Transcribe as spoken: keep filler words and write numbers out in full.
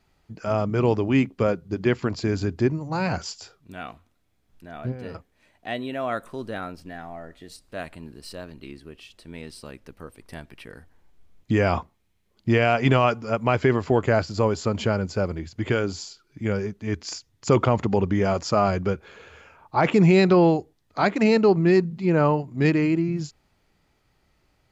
uh, middle of the week, but the difference is it didn't last. No, no, it yeah. did. And, you know, our cooldowns now are just back into the seventies, which to me is like the perfect temperature. Yeah. Yeah. You know, I, my favorite forecast is always sunshine and seventies because, you know, it, it's so comfortable to be outside. But I can handle, I can handle mid, you know, mid eighties.